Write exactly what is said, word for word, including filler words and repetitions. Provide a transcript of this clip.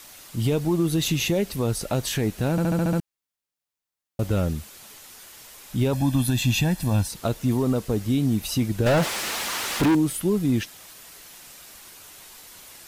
Я буду защищать вас от шайтана. Я буду защищать вас от его нападений всегда, при условии, что